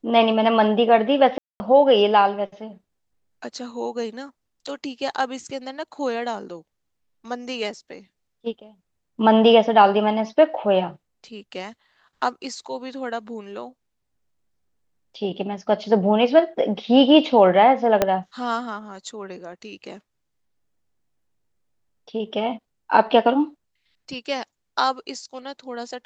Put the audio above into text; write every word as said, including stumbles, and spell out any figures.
नहीं नहीं, मैंने मंदी कर दी वैसे, हो गई है लाल वैसे। अच्छा हो गई ना। तो ठीक है, अब इसके अंदर ना खोया डाल दो, मंदी गैस पे। ठीक है, मंदी कैसे डाल दी मैंने इस पे खोया। ठीक है, अब इसको भी थोड़ा भून लो। ठीक है, मैं इसको अच्छे से भूनी, इसमें घी घी छोड़ रहा है ऐसा लग रहा है। हाँ हाँ हाँ, छोड़ेगा, ठीक है। ठीक है, अब क्या करूं। ठीक है, अब इसको ना थोड़ा सा